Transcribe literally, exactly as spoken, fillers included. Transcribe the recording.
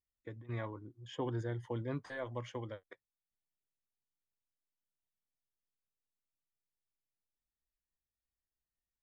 الدنيا والشغل زي الفل. انت ايه اخبار شغلك؟